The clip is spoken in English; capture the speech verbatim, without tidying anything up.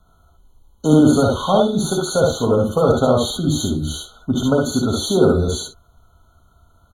It is a highly successful and fertile species, which makes it a serious